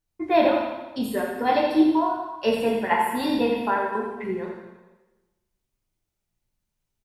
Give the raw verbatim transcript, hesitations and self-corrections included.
entero y su actual equipo es el Brasil de Farroupilha.